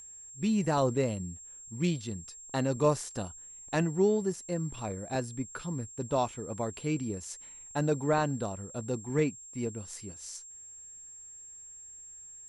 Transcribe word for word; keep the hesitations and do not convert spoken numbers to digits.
Be thou then regent and Augusta, and rule this empire as becometh the daughter of Arcadius, and the granddaughter of the great Theodosius.